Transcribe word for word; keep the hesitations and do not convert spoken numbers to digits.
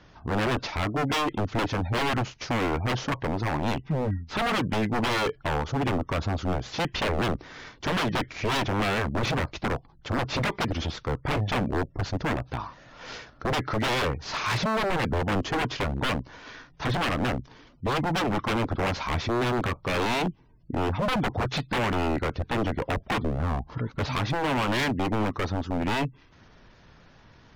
왜냐하면 자국의 인플레이션 해외로 수출을 할 수밖에 없는 상황이 음. 삼월에 미국의 어, 소비자 물가 상승률 씨피아이는 정말 이제 귀에 정말 못이 박히도록 정말 지겹게 들으셨을 거예요. 팔 점 오 퍼센트 올랐다. 근데 그게 사십 년 만에 매번 최고치라는 건 다시 말하면 미국의 물가는 그동안 사십 년 가까이 한 번도 고칫덩어리가 됐던 적이 없거든요. 그러니까 사십 년 만에 미국 물가 상승률이